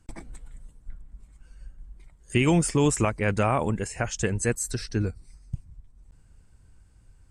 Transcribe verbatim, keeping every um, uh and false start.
Regungslos lag er da und es herrschte entsetzte Stille.